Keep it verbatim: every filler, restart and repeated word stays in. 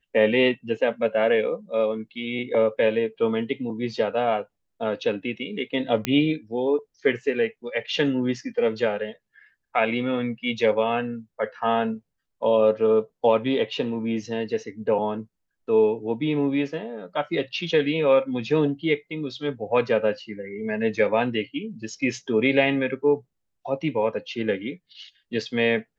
पहले जैसे आप बता रहे हो, अ, उनकी अ, पहले रोमांटिक मूवीज ज्यादा अ, चलती थी, लेकिन अभी वो फिर से लाइक वो एक्शन मूवीज की तरफ जा रहे हैं। हाल ही में उनकी जवान, पठान और और भी एक्शन मूवीज हैं जैसे डॉन। तो वो भी मूवीज हैं, काफी अच्छी चली और मुझे उनकी एक्टिंग उसमें बहुत ज्यादा अच्छी लगी। मैंने जवान देखी जिसकी स्टोरी लाइन मेरे को बहुत ही बहुत अच्छी लगी, जिसमें